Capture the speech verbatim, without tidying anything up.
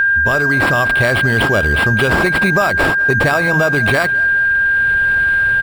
Buttery soft cashmere sweaters from just sixty bucks. Italian leather jacket.